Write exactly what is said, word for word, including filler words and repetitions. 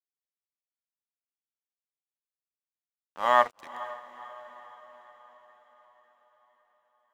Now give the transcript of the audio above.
artik